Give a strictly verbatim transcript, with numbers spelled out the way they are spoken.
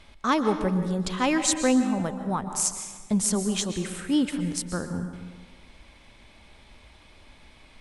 I will bring the entire spring home at once, and so we shall be freed from this burden.